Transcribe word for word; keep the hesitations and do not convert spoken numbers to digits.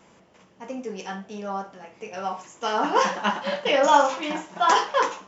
I think to be aunty lor to like take a lot of stuff take a lot of free stuff